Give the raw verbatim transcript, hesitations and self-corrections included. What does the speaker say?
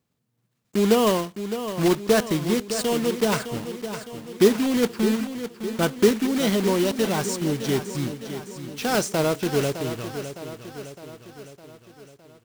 اونا مدت یک سال و ده ماه بدون پول و بدون حمایت رسمی و جدی چه از طرف دولت ایران